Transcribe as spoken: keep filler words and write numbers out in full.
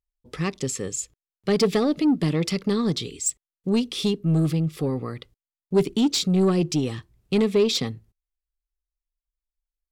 practices. By developing better technologies, we keep moving forward with each new idea, innovation,